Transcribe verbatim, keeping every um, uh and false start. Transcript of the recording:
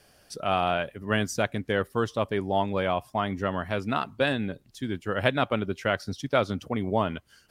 Uh, ran second there. First off, a long layoff. Flying Drummer has not been to the tra- had not been to the track since two thousand twenty-one,